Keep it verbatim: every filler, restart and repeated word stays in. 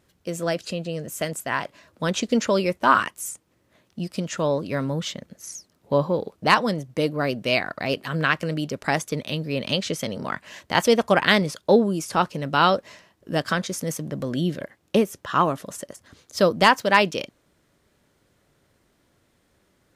is life-changing in the sense that once you control your thoughts, you control your emotions. Whoa, that one's big right there, right? I'm not going to be depressed and angry and anxious anymore. That's why the Quran is always talking about the consciousness of the believer. It's powerful, sis. So that's what I did.